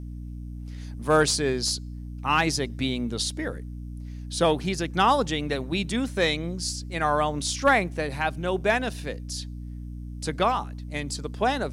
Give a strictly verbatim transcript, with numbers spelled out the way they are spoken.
versus Isaac being the Spirit. So he's acknowledging that we do things in our own strength that have no benefit to God and to the plan of